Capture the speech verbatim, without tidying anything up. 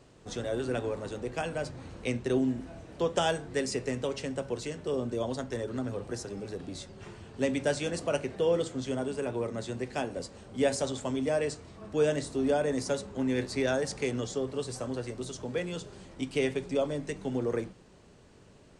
Funcionarios de la Gobernación de Caldas, entre un total del setenta a ochenta por ciento, donde vamos a tener una mejor prestación del servicio. La invitación es para que todos los funcionarios de la Gobernación de Caldas y hasta sus familiares puedan estudiar en estas universidades que nosotros estamos haciendo estos convenios y que efectivamente, como lo reitero,